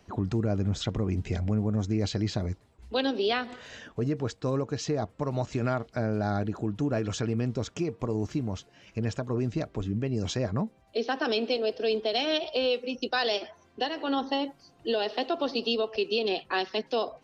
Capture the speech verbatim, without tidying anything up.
y Cultura de nuestra provincia. Muy buenos días, Elizabeth. Buenos días. Oye, pues todo lo que sea promocionar la agricultura y los alimentos que producimos en esta provincia, pues bienvenido sea, ¿no? Exactamente. Nuestro interés eh, principal es dar a conocer los efectos positivos que tiene a efectos